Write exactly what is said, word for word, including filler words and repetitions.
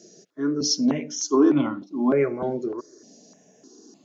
and the snake slithered away along the road.